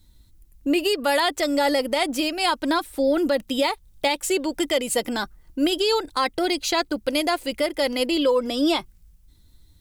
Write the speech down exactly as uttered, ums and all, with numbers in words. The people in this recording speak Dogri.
मिगी बड़ा चंगा लगदा ऐ जे में अपना फोन बरतियै टैक्सी बुक करी सकनां। मिगी हून आटो रिक्शा तुप्पने दा फिकर करने दी लोड़ नेईं ऐ।